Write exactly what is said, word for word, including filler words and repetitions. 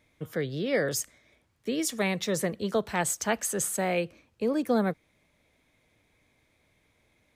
For years, these ranchers in Eagle Pass, Texas say illegal immigration